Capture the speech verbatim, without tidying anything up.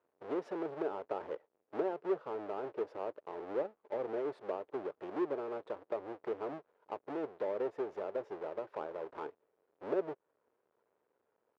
یہ سمجھ میں آتا ہے۔ میں اپنے خاندان کے ساتھ آؤں گا اور میں اس بات کو یقینی بنانا چاہتا ہوں کہ ہم اپنے دورے سے زیادہ سے زیادہ فائدہ اٹھائیں۔ میں